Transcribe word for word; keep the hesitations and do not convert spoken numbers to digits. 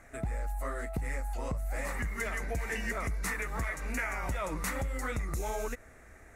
That fur cat for a fat. You really want it, you can get it right now. Yo, you don't really want it.